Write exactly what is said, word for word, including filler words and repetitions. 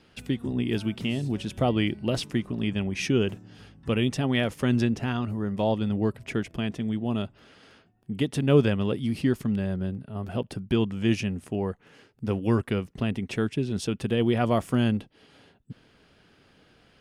as frequently as we can, which is probably less frequently than we should. But anytime we have friends in town who are involved in the work of church planting, we want to get to know them and let you hear from them and um, help to build vision for the work of planting churches. And so today we have our friend